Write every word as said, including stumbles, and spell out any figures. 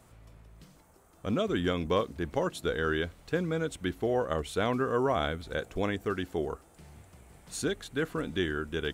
Another young buck departs the area ten minutes before our sounder arrives at twenty thirty-four. Six different deer did a